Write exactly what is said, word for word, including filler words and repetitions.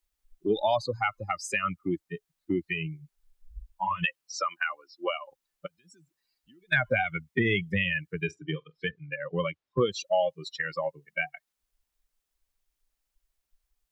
we'll also have to have soundproofing on it somehow as well. But this is, you're going to have to have a big van for this to be able to fit in there, or like push all those chairs all the way back.